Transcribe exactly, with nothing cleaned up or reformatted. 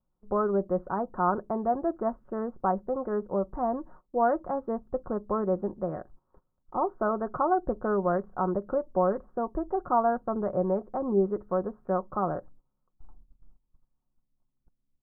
Board with this icon, and then the gestures by fingers or pen work as if the clipboard isn't there. Also, the color picker works on the clipboard, so pick a color from the image and use it for the stroke color.